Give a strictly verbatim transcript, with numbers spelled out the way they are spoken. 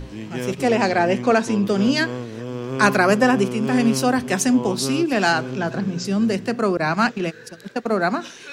Así es que les agradezco la sintonía a través de las distintas emisoras que hacen posible la, la transmisión de este programa y la emisión de este programa